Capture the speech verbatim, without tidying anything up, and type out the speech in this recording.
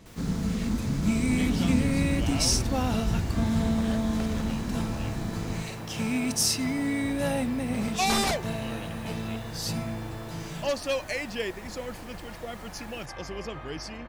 Milliers d'histoires racontent qui tu aimais, je l'ai su. Also, A J, thank you so much for the Twitch Prime for two months. Also, what's up, Gracie?